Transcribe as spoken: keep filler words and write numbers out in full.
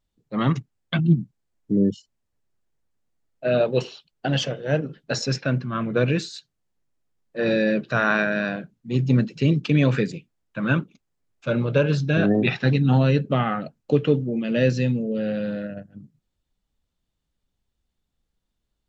تمام. ماشي. آه بص، انا شغال اسيستنت مع مدرس آه بتاع بيدي مادتين كيمياء وفيزياء. تمام. فالمدرس ده تمام. بيحتاج ان هو يطبع كتب وملازم و...